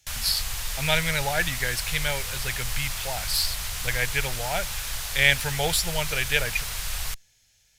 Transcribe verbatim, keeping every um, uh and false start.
It's, I'm not even gonna lie to you guys, came out as like a B plus. Like I did a lot, and for most of the ones that I did, I tr